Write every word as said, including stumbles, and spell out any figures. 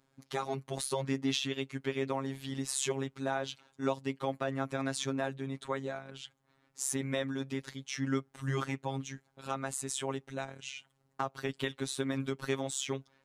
quarante pour cent des déchets récupérés dans les villes et sur les plages lors des campagnes internationales de nettoyage. C'est même le détritus le plus répandu, ramassé sur les plages. Après quelques semaines de prévention,